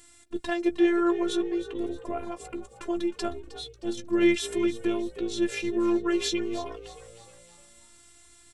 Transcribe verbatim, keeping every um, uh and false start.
The Tankadere was a neat little craft of twenty tons, as gracefully built as if she were a racing yacht.